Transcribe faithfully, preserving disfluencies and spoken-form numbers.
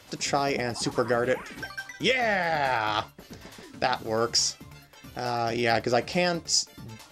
to try and super guard it. Yeah! That works. Uh, yeah, because I can't